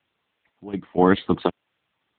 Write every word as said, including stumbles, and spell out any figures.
Wake Forest looks like